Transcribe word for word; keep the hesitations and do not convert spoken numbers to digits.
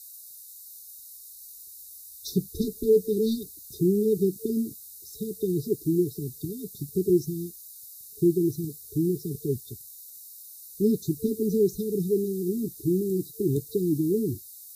집합도에 따라 등록했던 사업장에서 등록사업자와 주택공사, 공동사, 등록사업자 있죠. 이 주택공사의 사업을 하려면 등록했던 업장의 경우는